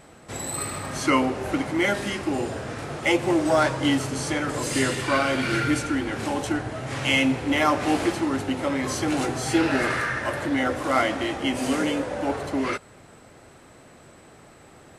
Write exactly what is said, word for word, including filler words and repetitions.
So for the Khmer people, Angkor Wat is the center of their pride and their history and their culture, and now Bokator is becoming a similar symbol of Khmer pride. That in learning Bokator